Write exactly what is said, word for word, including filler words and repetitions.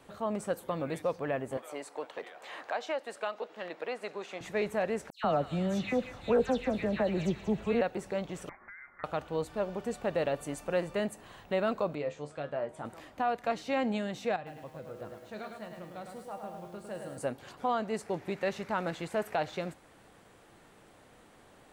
ხელმისაწვდომობის პოპულარიზაციის კუთხით. კაშიასთვის განკუთვნილი პრიზი გუშინ შვეიცარიის ქალაქ მიუნხენში უეფა ჩემპიონთა ლიგის ჯგუფური ეტაპის კენჭის საქართველოს ფეხბურთის ფედერაციის პრეზიდენტს ლევან კობიაშვილს გადაეცა. თავად კაშია ნიუნში არ იმყოფებოდა. შეგახსენებთ, რომ გასულ საფეხბურთო სეზონზე ჰოლანდიის კლუბ ვიტეში თამაშისას კაშიამ